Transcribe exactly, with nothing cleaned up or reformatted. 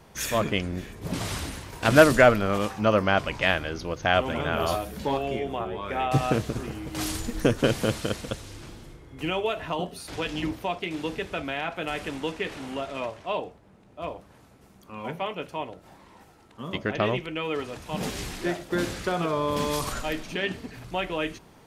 Fucking... I'm never grabbing another map again, is what's happening oh now. God. Fuck oh you, my boy. God, please. You know what helps when you fucking look at the map and I can look at... Le oh, oh, oh. Oh. I found a tunnel. Oh. Secret I tunnel? didn't even know there was a tunnel. Secret yeah. tunnel. I gen Michael, I